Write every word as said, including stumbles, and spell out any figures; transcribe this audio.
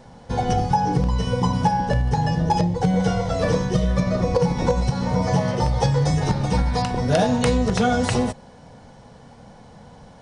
Then you return so